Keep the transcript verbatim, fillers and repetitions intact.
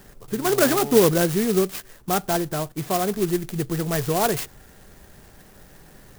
Mas o Brasil matou, o Brasil e os outros mataram e tal. E falaram, inclusive, que depois de algumas horas,